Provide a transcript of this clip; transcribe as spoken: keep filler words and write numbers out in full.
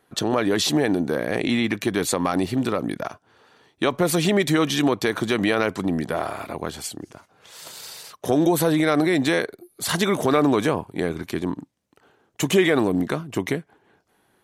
정말 열심히 했는데 일이 이렇게 돼서 많이 힘들어합니다. 옆에서 힘이 되어주지 못해 그저 미안할 뿐입니다. 라고 하셨습니다. 공고사직이라는 게 이제 사직을 권하는 거죠. 예, 그렇게 좀 좋게 얘기하는 겁니까? 좋게?